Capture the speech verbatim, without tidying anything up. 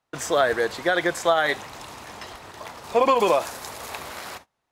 Good slide, Rich. You got a good slide.